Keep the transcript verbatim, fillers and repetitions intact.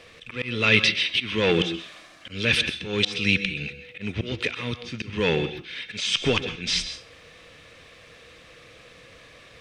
grey light he rose and left the boy sleeping and walked out to the road and squatted and st-